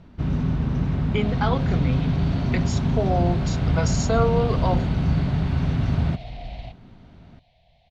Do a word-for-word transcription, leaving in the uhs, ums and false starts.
In alchemy, it's called the soul of